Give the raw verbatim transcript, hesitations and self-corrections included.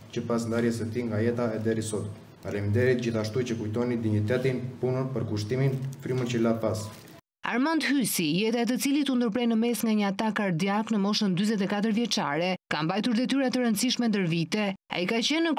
që pas ndarjes së tij nga jeta e deri sot. Faleminderit gjithashtu që kujtoni dinjitetin, punën, përkushtimin, frymën që la pas. Armand Hysi, jeta e të cilit u ndërprej në mes nga një atak kardiak në moshën njëzet e katër vjeçare, ka mbajtur detyra të rëndësishme ndër vite. Ai ka qenë në